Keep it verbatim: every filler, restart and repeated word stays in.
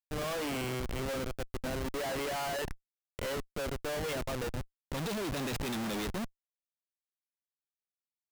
y, y bueno, al final el día a día es, es sobre todo muy amable, ¿no? ¿Cuántos habitantes tiene Morevieta?